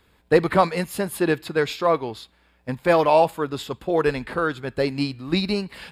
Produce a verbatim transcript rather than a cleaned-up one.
They become insensitive to their struggles and fail to offer the support and encouragement they need, leading